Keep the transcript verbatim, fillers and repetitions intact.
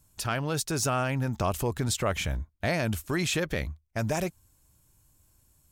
Timeless design and thoughtful construction, and free shipping, and that